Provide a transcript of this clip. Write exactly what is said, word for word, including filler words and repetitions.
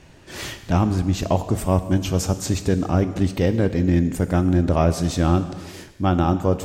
Da haben sie mich auch gefragt, Mensch, was hat sich denn eigentlich geändert in den vergangenen dreißig Jahren? Meine Antwort